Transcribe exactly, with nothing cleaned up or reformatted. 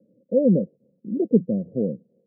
Amos, look at that horse.